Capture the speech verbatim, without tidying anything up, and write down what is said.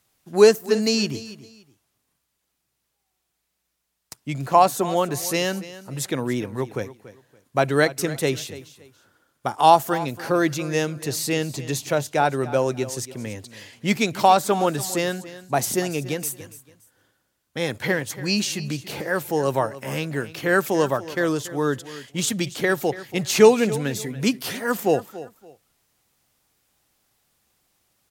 with the needy. You can cause someone to sin. I'm just going to read them real quick. By direct temptation. By offering, encouraging them to sin, to distrust God, to rebel against His commands. You can cause someone to sin by sinning against them. Man, parents, we should be careful of our anger, careful of our careless words. You should be careful in children's ministry. Be careful.